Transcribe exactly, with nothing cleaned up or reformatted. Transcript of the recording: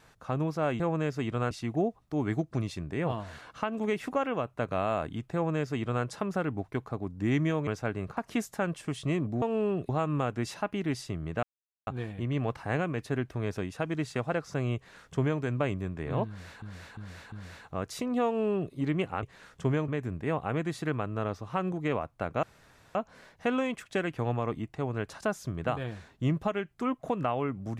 간호사 이태원에서 일어나시고 또 외국분이신데요. 아. 한국에 휴가를 왔다가 이태원에서 일어난 참사를 목격하고 네 명을 살린 파키스탄 출신인 무형 무함마드 샤비르 씨입니다. 네. 이미 뭐 다양한 매체를 통해서 이 샤비르 씨의 활약상이 조명된 바 있는데요. 음, 음, 음, 음. 어, 친형 이름이 아, 조명메드인데요. 아메드 씨를 만나러서 한국에 왔다가 헬로윈 축제를 경험하러 이태원을 찾았습니다. 네. 인파를 뚫고 나올 무렵